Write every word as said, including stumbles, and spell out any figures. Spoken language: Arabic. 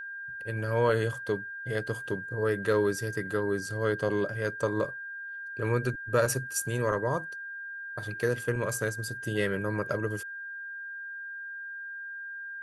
ان هو يخطب هي تخطب، هو يتجوز هي تتجوز، هو يطلق هي تطلق، لمدة بقى ست سنين ورا بعض. عشان كده الفيلم اصلا اسمه ست ايام، ان هم اتقابلوا في